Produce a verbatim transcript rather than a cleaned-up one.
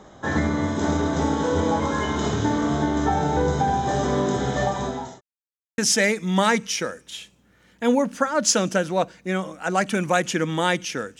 To say my church. And we're proud sometimes. Well, you know, I'd like to invite you to my church.